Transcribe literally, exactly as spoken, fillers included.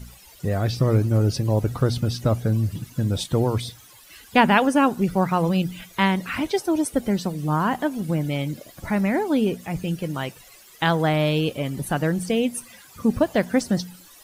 Yeah, I started noticing all the Christmas stuff in, in the stores. Yeah, that was out before Halloween. And I just noticed that there's a lot of women, primarily, I think, in like L A and the southern states, who put their Christmas